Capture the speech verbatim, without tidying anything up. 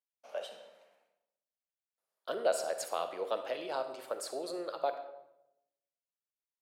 sprechen. Anders als Fabio Rampelli haben die Franzosen aber